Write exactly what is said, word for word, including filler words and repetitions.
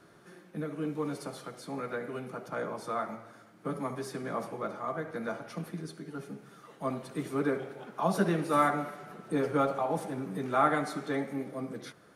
in der Grünen Bundestagsfraktion oder der Grünen Partei auch sagen, hört mal ein bisschen mehr auf Robert Habeck, denn der hat schon vieles begriffen. Und ich würde außerdem sagen, hört auf, in, in Lagern zu denken und mit